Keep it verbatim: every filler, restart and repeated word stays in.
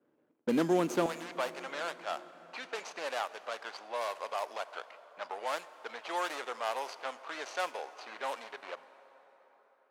The number one selling e-bike in America. Two things stand out that bikers love about Lectric. Number one, the majority of their models come pre-assembled, so you don't need to be a